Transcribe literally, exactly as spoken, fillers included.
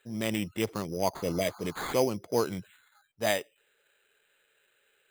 many different walks of life, but it's so important that